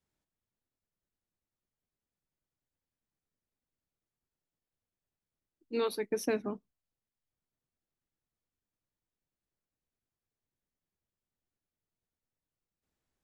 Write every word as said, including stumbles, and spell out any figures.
No sé qué es eso.